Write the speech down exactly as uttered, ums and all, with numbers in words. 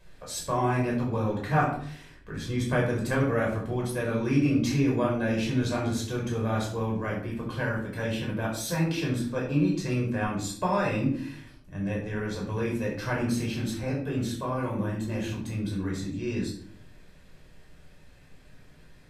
Spying at the World Cup. British newspaper The Telegraph reports that a leading Tier one nation is understood to have asked World Rugby for clarification about sanctions for any team found spying, and that there is a belief that training sessions have been spied on by international teams in recent years.